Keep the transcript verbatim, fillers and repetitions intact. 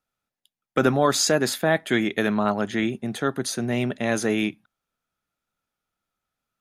But a more satisfactory etymology interprets the name as a